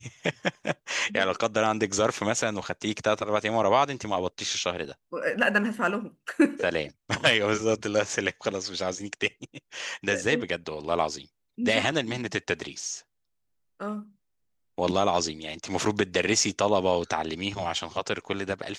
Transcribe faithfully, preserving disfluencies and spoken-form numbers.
يعني لو قدر عندك ظرف مثلا وخدتيك تلات اربع ايام ورا بعض، انت ما قبضتيش الشهر ده. لا ده انا هدفع لهم. سلام. ايوه بالظبط، لا سلام خلاص مش عايزينك تاني. ده ازاي بجد والله العظيم. ده مش عارفه. اهانه لمهنه التدريس. اه. والله العظيم، يعني انت المفروض بتدرسي طلبه وتعلميهم عشان خاطر كل ده بألف